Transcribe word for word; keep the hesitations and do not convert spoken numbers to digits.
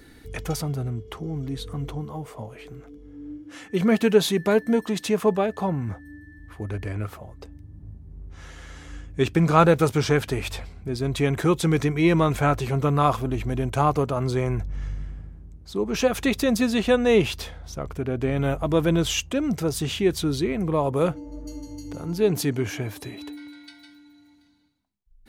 Etwas an seinem Ton ließ Anton aufhorchen. »Ich möchte, dass Sie baldmöglichst hier vorbeikommen«, fuhr der Däne fort. »Ich bin gerade etwas beschäftigt. Wir sind hier in Kürze mit dem Ehemann fertig und danach will ich mir den Tatort ansehen.« »So beschäftigt sind Sie sicher nicht«, sagte der Däne, »aber wenn es stimmt, was ich hier zu sehen glaube, dann sind Sie beschäftigt.«